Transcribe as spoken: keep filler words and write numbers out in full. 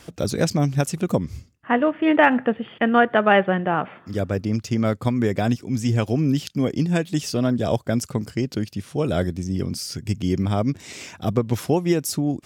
Also erstmal herzlich willkommen. Hallo, vielen Dank, dass ich erneut dabei sein darf. Ja, bei dem Thema kommen wir gar nicht um Sie herum, nicht nur inhaltlich, sondern ja auch ganz konkret durch die Vorlage, die Sie uns gegeben haben. Aber bevor wir zu